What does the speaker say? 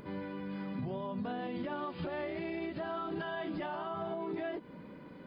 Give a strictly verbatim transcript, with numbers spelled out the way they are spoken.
我们要飞到那遥远